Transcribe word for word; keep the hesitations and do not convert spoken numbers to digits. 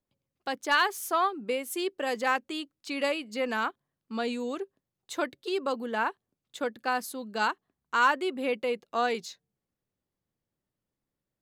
पचास सँ बेसी प्रजातिक चिड़ै जेना मयूर, छोटकी बगुला, छोटका सुग्गा आदि भेटैत अछि।